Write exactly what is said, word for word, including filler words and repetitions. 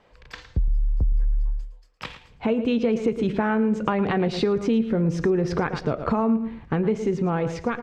Hey D J City fans, I'm Emma Shorty from school of scratch dot com, and this is my Scratch